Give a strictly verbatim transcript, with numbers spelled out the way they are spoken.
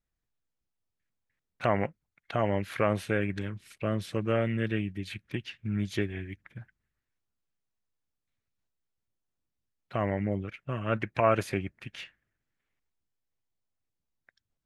Tamam. Tamam, Fransa'ya gidelim. Fransa'da nereye gidecektik? Nice dedik de. Tamam, olur. Ha, hadi Paris'e gittik.